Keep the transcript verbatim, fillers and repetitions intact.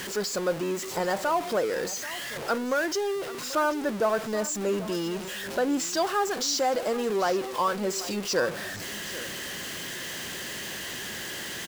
for some of these N F L players. Emerging from the darkness maybe, but he still hasn't shed any light on his future.